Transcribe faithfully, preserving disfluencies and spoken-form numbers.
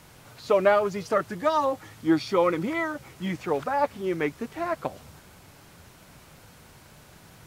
So now as he starts to go, you're showing him here, you throw back and you make the tackle.